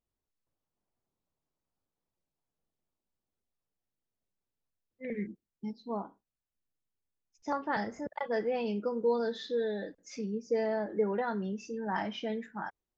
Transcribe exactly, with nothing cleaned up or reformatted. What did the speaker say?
嗯，没错。相反，现在的电影更多的是请一些流量明星来宣传。